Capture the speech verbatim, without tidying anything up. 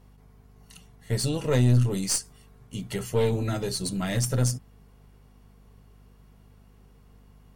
Jesús Reyes Ruiz, y que fue una de sus maestras.